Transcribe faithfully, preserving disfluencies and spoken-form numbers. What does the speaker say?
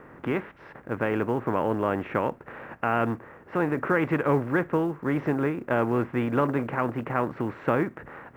gifts available from our online shop. Um, something that created a ripple recently uh, was the London County Council soap.